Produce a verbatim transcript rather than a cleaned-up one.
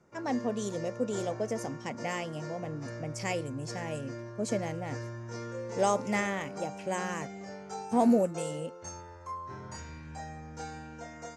ถ้ามันพอดีหรือไม่พอดีเราก็จะสัมผัสได้ไงว่ามันมันใช่หรือไม่ใช่เพราะฉะนั้นน่ะรอบหน้าอย่าพลาดข้อมูลนี้